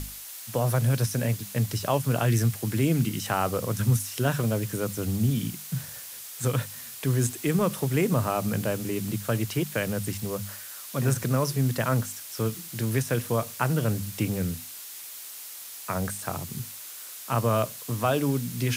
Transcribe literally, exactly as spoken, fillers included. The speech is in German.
boah, wann hört das denn eigentlich endlich auf mit all diesen Problemen, die ich habe? Und da musste ich lachen und da habe ich gesagt, so nie. So, du wirst immer Probleme haben in deinem Leben. Die Qualität verändert sich nur. Und das ist genauso wie mit der Angst. So, du wirst halt vor anderen Dingen Angst haben. Aber weil du dir